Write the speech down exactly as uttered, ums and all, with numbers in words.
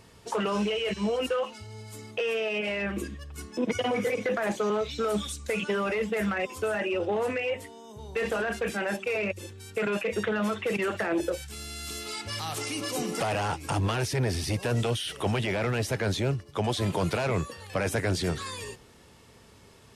Colombia y el mundo. Eh, un día muy triste para todos los seguidores del maestro Darío Gómez, de todas las personas que, que, lo, que, que lo hemos querido tanto. Para amar se necesitan dos. ¿Cómo llegaron a esta canción? ¿Cómo se encontraron para esta canción?